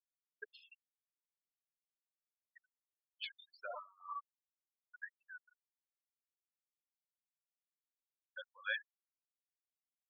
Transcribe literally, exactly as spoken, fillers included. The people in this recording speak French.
Je fais ça avec l'aquarelle.